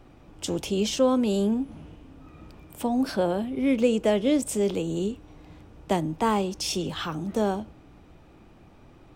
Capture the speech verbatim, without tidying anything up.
主题说明：风和日丽的日子里，等待启航的